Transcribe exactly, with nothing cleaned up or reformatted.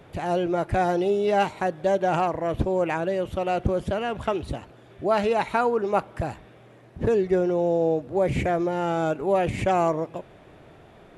المكانية حددها الرسول عليه الصلاة والسلام خمسة، وهي حول مكة في الجنوب والشمال والشرق